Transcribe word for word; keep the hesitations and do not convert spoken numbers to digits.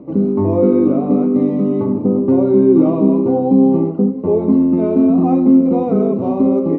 Holla hi, holla ho und ne andere mag